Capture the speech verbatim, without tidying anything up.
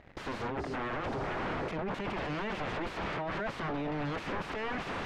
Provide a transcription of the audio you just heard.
Can we take advantage of recent progress on the international stage?